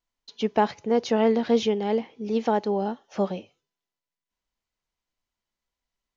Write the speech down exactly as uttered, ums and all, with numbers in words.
Du parc naturel régional Livradois-Forêt.